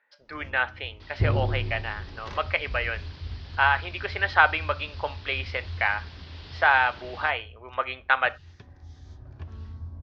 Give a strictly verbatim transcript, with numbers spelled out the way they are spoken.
do nothing kasi okay ka na, no? Magkaiba yun. Uh, hindi ko sinasabing maging complacent ka sa buhay, maging tamad